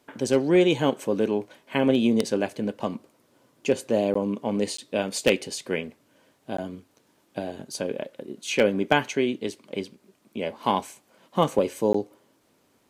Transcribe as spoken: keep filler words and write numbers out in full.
there's a really helpful little how many units are left in the pump just there on, on this um, status screen. Um, uh, so it's showing me battery is, is you know, half halfway full,